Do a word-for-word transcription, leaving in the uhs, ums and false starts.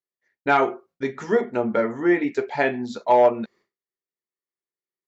Now, the group number really depends on